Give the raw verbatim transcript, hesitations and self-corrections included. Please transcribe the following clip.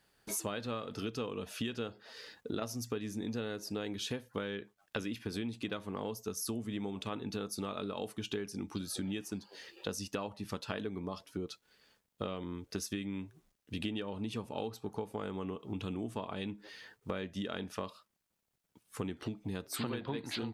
zweiter, dritter oder vierter. Lass uns bei diesem internationalen Geschäft, weil, also ich persönlich gehe davon aus, dass so wie die momentan international alle aufgestellt sind und positioniert sind, dass sich da auch die Verteilung gemacht wird. Ähm, deswegen, wir gehen ja auch nicht auf Augsburg, Hoffenheim und Hannover ein, weil die einfach von den Punkten her zu weit weg sind.